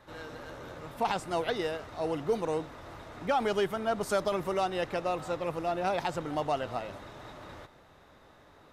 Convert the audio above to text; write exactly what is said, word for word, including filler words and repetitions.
فحص نوعيه او الجمرك قام يضيف لنا بالسيطره الفلانيه كذا، السيطره الفلانيه، هاي حسب المبالغ هاي.